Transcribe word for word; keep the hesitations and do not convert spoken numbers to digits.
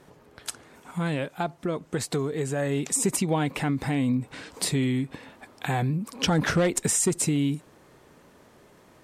Hi, AdBlock Bristol is a citywide campaign to um, try and create a city